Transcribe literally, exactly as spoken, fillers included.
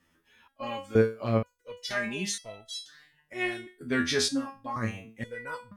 of the of, of Chinese folks, and they're just not buying, and they're not